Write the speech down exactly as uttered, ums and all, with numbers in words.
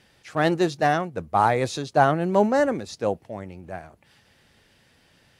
Trend is down, the bias is down, and momentum is still pointing down.